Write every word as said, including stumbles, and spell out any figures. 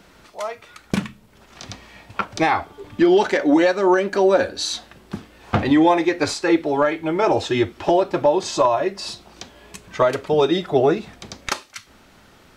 like. Now, you look at where the wrinkle is, and you want to get the staple right in the middle. So you pull it to both sides, try to pull it equally.